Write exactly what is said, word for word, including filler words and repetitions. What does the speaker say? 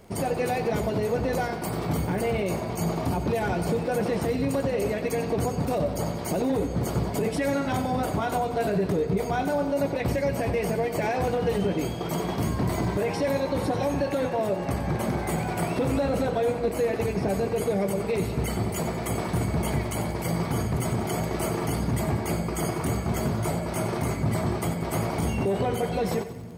केलाय ग्रामदैवतेला आणि आपल्या सुंदर अशा शैलीमध्ये या ठिकाणी तो पंख हलवून प्रेक्षकांना नाम मानवंदना देतोय. ही मानवंदना प्रेक्षकांसाठी सर्वांनी टाळ्या वाजवून त्याच्यासाठी प्रेक्षकांना तो सलाम देतोय. मग सुंदर असं मयूर नृत्य या ठिकाणी सादर करतोय हा मंगेश. कोकण म्हटलं शिव